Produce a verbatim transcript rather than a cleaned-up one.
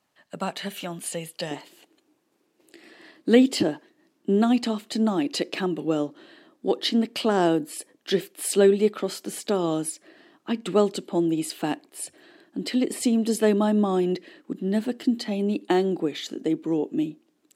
about her fiancé's death. Later, night after night at Camberwell, watching the clouds drift slowly across the stars, I dwelt upon these facts until it seemed as though my mind would never contain the anguish that they brought me.